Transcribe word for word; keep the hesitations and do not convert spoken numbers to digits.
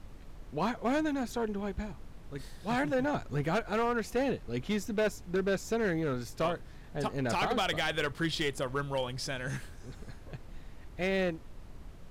Why why are they not starting Dwight Powell? Like, why are they not? Like, I, I don't understand it. Like, he's the best, their best center, you know, to start. And, T- and talk about spot. a guy that appreciates a rim rolling center. And